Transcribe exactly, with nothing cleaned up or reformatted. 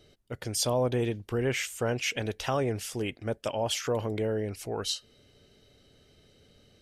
A consolidated British, French and Italian fleet met the Austro-Hungarian force.